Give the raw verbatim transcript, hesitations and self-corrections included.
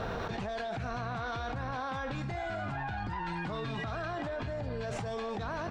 ಧರ ಹಾರಾಡಿದೆ ಹೊಂಬಾನವೆಲ್ಲ ಸಂಗಾತಿ